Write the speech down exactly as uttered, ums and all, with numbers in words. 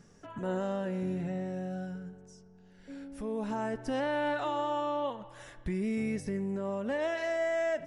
My herz få heute an, bis in alle